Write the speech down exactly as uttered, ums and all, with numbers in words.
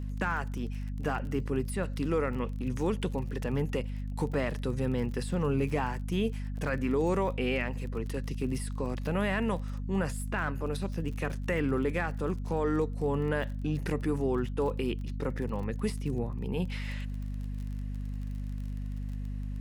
da dei poliziotti. Loro hanno il volto completamente coperto, ovviamente sono legati tra di loro e anche i poliziotti che li scortano, e hanno una stampa, una sorta di cartello legato al collo con il proprio volto e il proprio nome. Questi uomini